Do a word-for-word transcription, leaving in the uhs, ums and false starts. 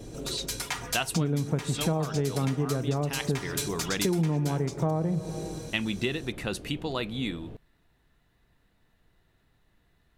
That's what so far army taxpayers who are ready to. And we did it because people like you